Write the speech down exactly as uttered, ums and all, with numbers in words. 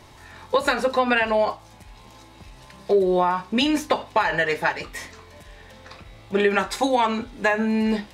Och sen så kommer den att och min stoppar när det är färdigt. Volymna två, den